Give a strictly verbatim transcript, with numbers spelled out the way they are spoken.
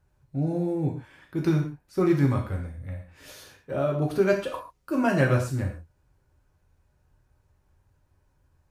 오, 그것도 솔리드 음악 같네. 예. 아, 목소리가 조금만 얇았으면